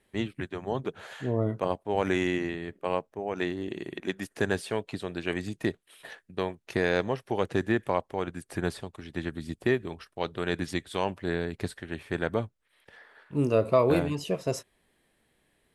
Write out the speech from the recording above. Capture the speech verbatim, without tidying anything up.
mais je les demande Ouais. par rapport les, par rapport les, les destinations qu'ils ont déjà visitées. Donc, euh, moi, je pourrais t'aider par rapport aux destinations que j'ai déjà visitées. Donc, je pourrais te donner des exemples et qu'est-ce que j'ai fait là-bas. D'accord, oui, Euh, bien sûr, ça